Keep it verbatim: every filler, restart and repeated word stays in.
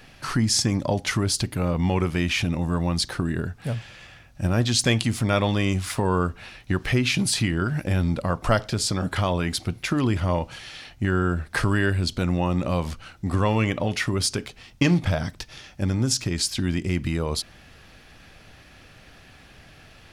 increasing altruistic uh, motivation over one's career. Yeah. And I just thank you for not only for your patience here and our practice and our colleagues, but truly how your career has been one of growing an altruistic impact, and in this case through the A B Os.